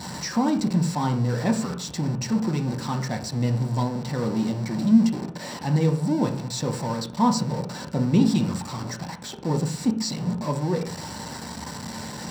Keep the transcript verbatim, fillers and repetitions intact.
try to confine their efforts to interpreting the contracts men who voluntarily entered into, and they avoid, so far as possible, the making of contracts or the fixing of rates.